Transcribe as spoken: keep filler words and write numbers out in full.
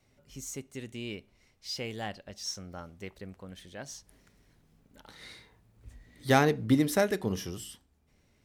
hissettirdiği şeyler açısından depremi konuşacağız. Yani bilimsel de konuşuruz.